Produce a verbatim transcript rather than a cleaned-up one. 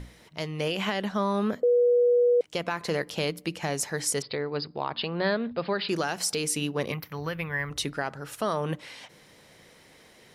and they head home, get back to their kids because her sister was watching them. Before she left, Stacy went into the living room to grab her phone.